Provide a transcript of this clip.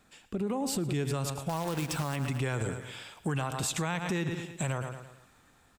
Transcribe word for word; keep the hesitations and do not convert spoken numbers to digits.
But it also gives us quality time together. We're not distracted, and our